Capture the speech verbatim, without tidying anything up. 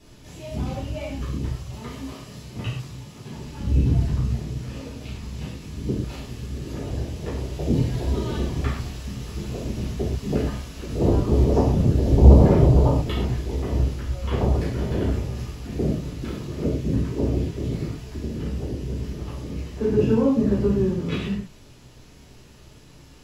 Это животные, которые